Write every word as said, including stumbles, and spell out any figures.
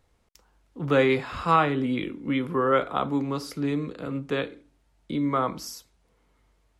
They highly revere Abu Muslim and the Imams.